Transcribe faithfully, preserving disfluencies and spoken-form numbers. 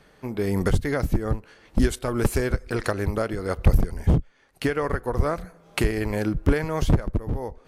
de investigación y establecer el calendario de actuaciones. Quiero recordar que en el Pleno se aprobó